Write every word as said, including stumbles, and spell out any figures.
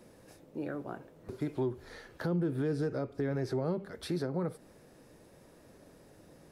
near one. People who come to visit up there and they say, well, geez, I want to